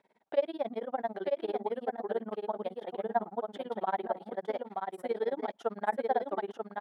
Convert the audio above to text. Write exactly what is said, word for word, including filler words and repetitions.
பெரிய நிறுவனங்களுக்கு நிறுவன தொழில்நுட்பம் என்ற எண்ணம் முற்றிலும் மாறி வருகிறது. சிறு மற்றும் நடுத்தர தொழில்